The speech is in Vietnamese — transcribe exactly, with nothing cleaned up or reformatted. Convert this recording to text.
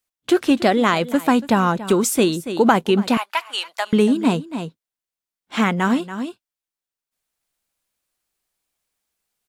Trước khi trở lại với vai trò chủ xị của bài kiểm tra trắc nghiệm tâm lý này, Hà nói,